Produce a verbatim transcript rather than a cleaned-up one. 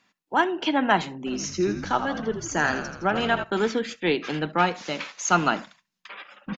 One can imagine these two covered with sand running up the little street in the bright day sunlight.